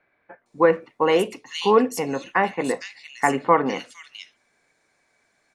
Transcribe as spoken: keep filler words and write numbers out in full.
Westlake School en Los Ángeles, California.